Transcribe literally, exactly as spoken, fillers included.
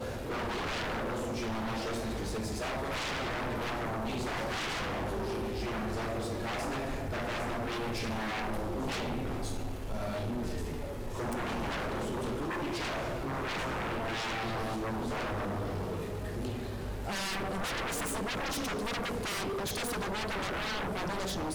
osuđena na šesnaest mjeseci zatvora, oni nakon niza određivanja zatvorske kazne, ta kazna primičena u učenju kaznu. Komponenta, to su se Tupića, u zakonu se se moguće utvrditi što se dogodilo u današnjem